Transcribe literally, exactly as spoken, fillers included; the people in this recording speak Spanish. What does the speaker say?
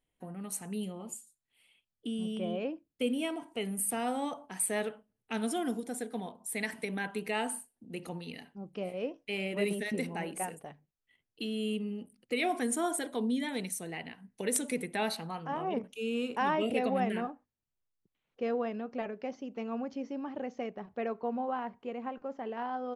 con unos amigos Ok. y teníamos pensado hacer, a nosotros nos gusta hacer como cenas temáticas de comida Ok, eh, de diferentes buenísimo, me países. encanta. Y mm, teníamos pensado hacer comida venezolana, por eso que te estaba llamando, a ver Ay, qué me ay, puedes qué recomendar. bueno, qué bueno, claro que sí, tengo muchísimas recetas, pero ¿cómo vas? ¿Quieres algo salado,